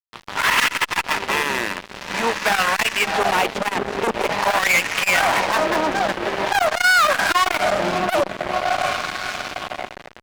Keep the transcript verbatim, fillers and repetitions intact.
You fell right into my trap, stupid Korean kid.